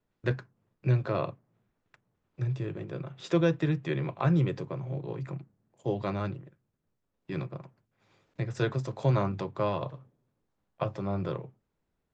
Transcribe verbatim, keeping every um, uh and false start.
だかなんか、なんて言えばいいんだろうな、人がやってるっていうよりもアニメとかの方が多いかも。邦画のアニメっていうのかな。なんかそれこそコナンとか、あとなんだろう。